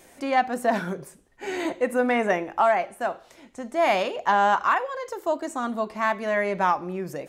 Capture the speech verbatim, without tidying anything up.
fifty episodes. It's amazing. All right, so today uh, I wanted to focus on vocabulary about music.